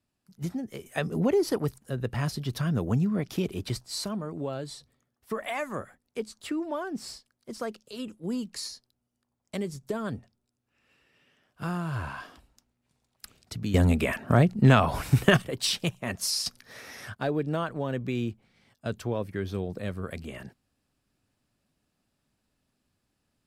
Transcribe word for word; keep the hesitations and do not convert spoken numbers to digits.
Didn't I mean, what is it with uh, the passage of time, though? When you were a kid, it just, summer was forever. It's two months. It's like eight weeks, and it's done. Ah, to be young again, right? No, not a chance. I would not want to be uh, twelve years old ever again.